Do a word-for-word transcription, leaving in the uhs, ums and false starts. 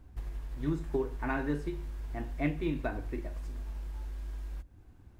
used for analgesic and anti-inflammatory action.